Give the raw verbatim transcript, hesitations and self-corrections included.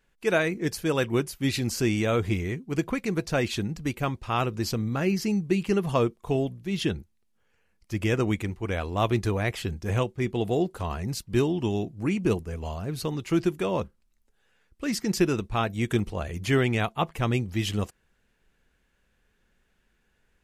G'day, it's Phil Edwards, Vision C E O here, with a quick invitation to become part of this amazing beacon of hope called Vision. Together we can put our love into action to help people of all kinds build or rebuild their lives on the truth of God. Please consider the part you can play during our upcoming Vision